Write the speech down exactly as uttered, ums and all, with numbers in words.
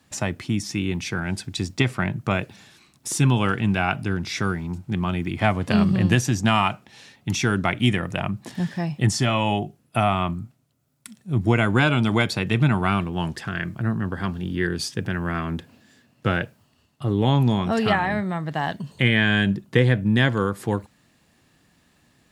S I P C insurance, which is different, but similar in that they're insuring the money that you have with them. Mm-hmm. And this is not insured by either of them. Okay. And so um, what I read on their website, they've been around a long time. I don't remember how many years they've been around, but a long, long oh, time. Oh, yeah, I remember that. And they have never for